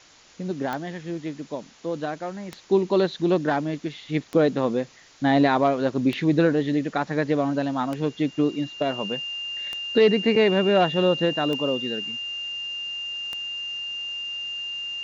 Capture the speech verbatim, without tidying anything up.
কিন্তু গ্রামে আসার সুযোগটা একটু কম। তো যার কারণে স্কুল কলেজগুলো গ্রামে একটু শিফট করাইতে হবে। নাইলে আবার দেখো বিশ্ববিদ্যালয়টা যদি একটু কাছাকাছি বানানো, তাহলে মানুষ হচ্ছে একটু ইন্সপায়ার হবে। তো এদিক থেকে এইভাবে আসলে হচ্ছে চালু করা উচিত আর কি।